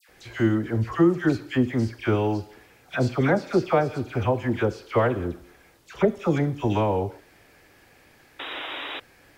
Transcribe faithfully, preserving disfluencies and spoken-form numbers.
to improve your speaking skills and some exercises to help you get started, click the link below